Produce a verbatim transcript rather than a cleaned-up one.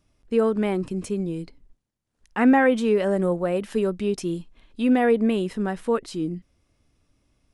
The old man continued, "I married you, Eleanor Wade, for your beauty. You married me for my fortune."